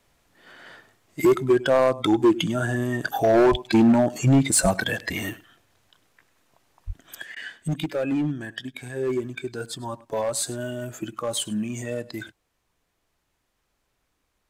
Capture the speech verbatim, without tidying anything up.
एक बेटा दो बेटियां हैं और तीनों इन्हीं के साथ रहते हैं। इनकी तालीम मैट्रिक है यानी कि दस जमात पास हैं। फ़िरका सुन्नी है। देख